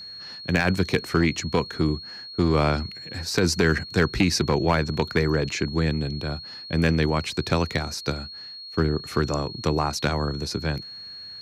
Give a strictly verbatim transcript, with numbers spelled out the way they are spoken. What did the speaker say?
an advocate for each book who who uh, says their their piece about why the book they read should win, and uh, and then they watch the telecast uh, for for the the last hour of this event.